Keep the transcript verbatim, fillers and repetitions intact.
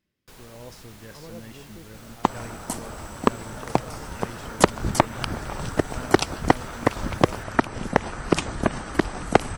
We're also destination driven. Gotta get to work.